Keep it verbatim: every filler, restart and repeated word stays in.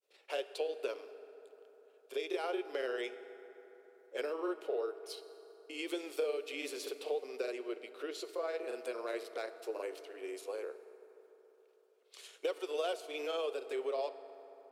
had told them. They doubted Mary and her report, even though Jesus had told them that he would be crucified and then rise back to life three days later. Nevertheless, we know that they would all